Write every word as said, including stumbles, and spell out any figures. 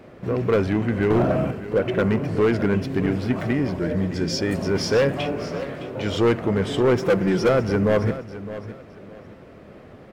Então, o Brasil viveu praticamente dois grandes períodos de crise, dois mil e dezesseis e dois mil e dezessete, dezoito começou a estabilizar, dezenove